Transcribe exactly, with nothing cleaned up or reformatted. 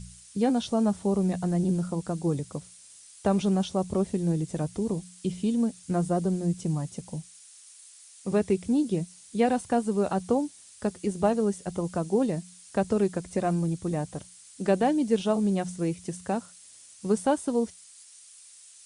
Я нашла на форуме анонимных алкоголиков. Там же нашла профильную литературу и фильмы на заданную тематику. В этой книге я рассказываю о том, как избавилась от алкоголя, который, как тиран-манипулятор, годами держал меня в своих тисках, высасывал